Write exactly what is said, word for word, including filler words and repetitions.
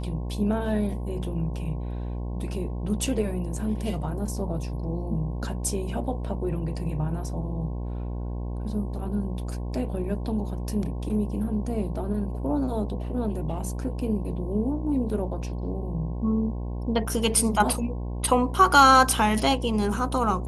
지금 비말에 좀 이렇게 이렇게 노출되어 있는 상태가 많았어가지고 같이 협업하고 이런 게 되게 많아서 그래서 나는 그때 걸렸던 것 같은 느낌이긴 한데 나는 코로나도 코로나인데 마스크 끼는 게 너무 힘들어가지고 음, 근데 그게 진짜 전, 전파가 잘 되기는 하더라고.